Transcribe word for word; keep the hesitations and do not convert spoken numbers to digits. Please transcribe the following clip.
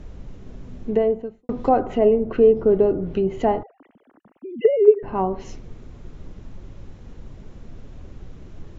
There is a food court selling Kueh Kodok beside the house.